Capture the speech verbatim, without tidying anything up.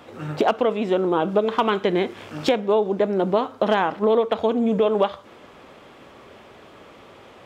ci approvisionnement bi ba nga xamante ne ceeb boobu dem na ba raar looloo taxoon ñu doon wax